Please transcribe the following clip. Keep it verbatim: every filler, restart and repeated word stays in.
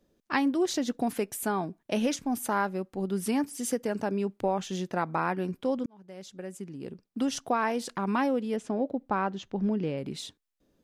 A indústria de confecção é responsável por duzentos e setenta mil postos de trabalho em todo o Nordeste brasileiro, dos quais a maioria são ocupados por mulheres.